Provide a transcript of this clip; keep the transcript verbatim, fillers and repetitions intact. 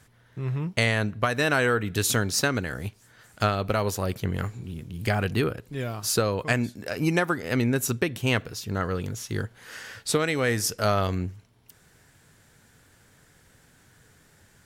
Mm-hmm. And by then I already discerned seminary. Uh, but I was like, you know, you, you got to do it. Yeah. So, and you never, I mean, that's a big campus. You're not really going to see her. So anyways, um,